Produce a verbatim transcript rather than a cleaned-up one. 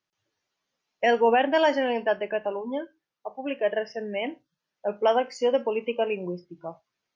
El Govern de la Generalitat de Catalunya ha publicat recentment el Pla d'Acció de Política Lingüística.